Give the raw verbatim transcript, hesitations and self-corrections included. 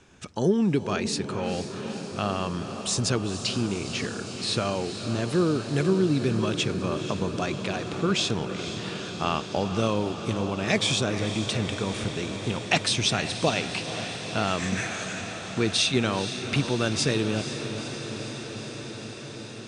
I've owned a bicycle um, since I was a teenager, so never never really been much of a, of a bike guy personally. Uh, although, you know, when I exercise, I do tend to go for the, you know, exercise bike, um, which, you know, people then say to me, like,